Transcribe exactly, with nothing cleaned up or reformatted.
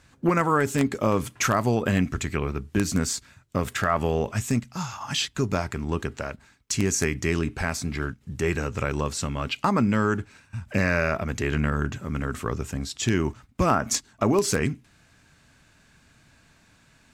Whenever I think of travel, and in particular the business of travel, I think, oh, I should go back and look at that T S A daily passenger data that I love so much. I'm a nerd. Uh, I'm a data nerd. I'm a nerd for other things too. But I will say,